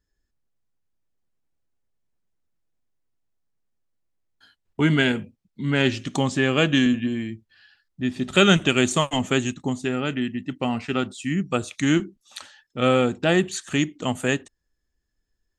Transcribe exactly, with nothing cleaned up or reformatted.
Oui, mais, mais je te conseillerais de, de, de- c'est très intéressant en fait, je te conseillerais de, de te pencher là-dessus parce que euh, TypeScript, en fait,